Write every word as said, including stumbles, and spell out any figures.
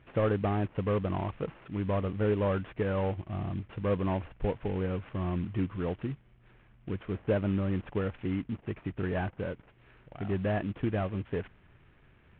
started buying suburban office. We bought a very large-scale um, suburban office portfolio from Duke Realty, which was seven million square feet and sixty-three assets. Wow. We did that in two thousand fifteen.